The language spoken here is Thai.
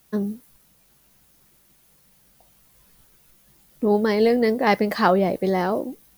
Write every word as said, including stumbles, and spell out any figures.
อืม รู้ไหม เรื่องนั้นกลายเป็นข่าวใหญ่ไปแล้ว